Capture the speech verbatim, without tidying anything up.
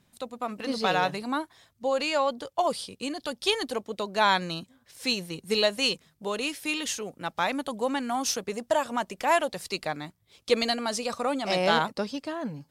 αυτό που είπαμε πριν, το παράδειγμα, μπορεί όντως. Όχι. Είναι το κίνητρο που τον κάνει φίδι. Δηλαδή, μπορεί η φίλη σου να πάει με τον γκόμενό σου επειδή πραγματικά ερωτευτήκανε και μείνανε μαζί για χρόνια ε, μετά. Το έχει κάνει.